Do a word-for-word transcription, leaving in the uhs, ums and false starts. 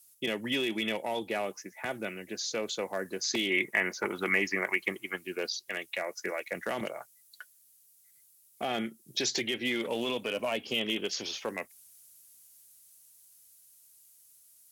you know, really, we know all galaxies have them. They're just so, so hard to see. And so it was amazing that we can even do this in a galaxy like Andromeda. Um, just to give you a little bit of eye candy, this is from a